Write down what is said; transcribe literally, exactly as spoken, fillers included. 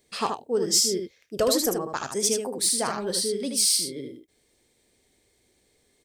好，或者是你都是怎么把这些故事啊，或者是历史